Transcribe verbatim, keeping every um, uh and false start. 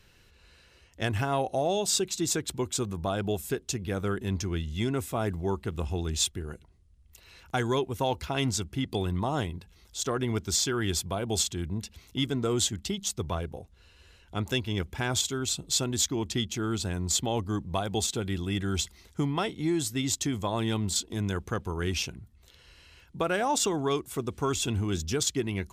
and how all sixty-six books of the Bible fit together into a unified work of the Holy Spirit. I wrote with all kinds of people in mind, starting with the serious Bible student, even those who teach the Bible. I'm thinking of pastors, Sunday school teachers, and small group Bible study leaders who might use these two volumes in their preparation. But I also wrote for the person who is just getting acquainted